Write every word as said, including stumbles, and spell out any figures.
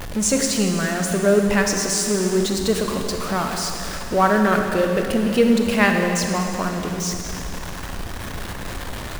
In sixteen miles, the road passes a slough which is difficult to cross. Water not good, but can be given to cattle in small quantities.